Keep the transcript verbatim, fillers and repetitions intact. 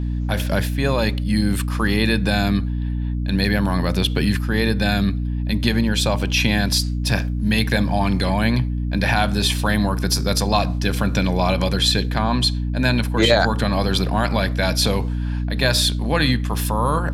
I, f- I feel like you've created them, and maybe I'm wrong about this, but you've created them and given yourself a chance to make them ongoing and to have this framework that's that's a lot different than a lot of other sitcoms. And then, of course, yeah. you've worked on others that aren't like that. So I guess, what do you prefer?